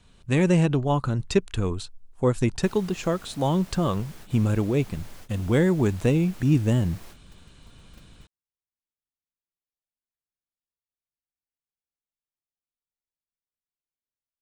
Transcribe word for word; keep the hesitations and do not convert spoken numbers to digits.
There they had to walk on tiptoes, for if they tickled the shark's long tongue, he might awaken, and where would they be then?